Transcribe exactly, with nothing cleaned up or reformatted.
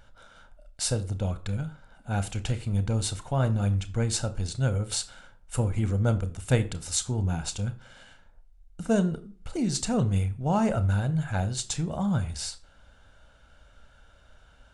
said the doctor, after taking a dose of quinine to brace up his nerves, for he remembered the fate of the schoolmaster. "Then please tell me why a man has two eyes."